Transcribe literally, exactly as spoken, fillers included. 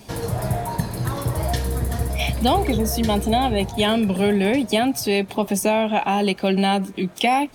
Donc, je suis maintenant avec Yann Breleux. Yann, tu es professeur à l'école N A D U Q A C